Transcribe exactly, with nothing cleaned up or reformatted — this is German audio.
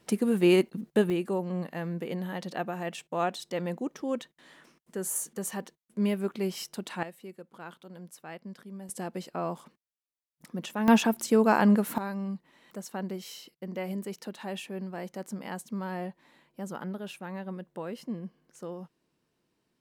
Bewe- Bewegung ähm, beinhaltet, aber halt Sport, der mir gut tut. Das, das hat mir wirklich total viel gebracht. Und im zweiten Trimester habe ich auch mit Schwangerschafts-Yoga angefangen. Das fand ich in der Hinsicht total schön, weil ich da zum ersten Mal ja so andere Schwangere mit Bäuchen so